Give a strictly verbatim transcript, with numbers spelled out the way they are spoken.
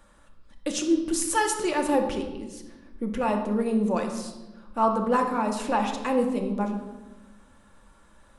"It shall be precisely as I please," replied the ringing voice, while the black eyes flashed anything but